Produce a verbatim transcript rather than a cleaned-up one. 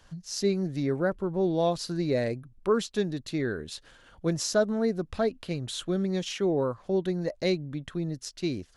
seeing the irreparable loss of the egg, burst into tears, when suddenly the pike came swimming ashore, holding the egg between its teeth.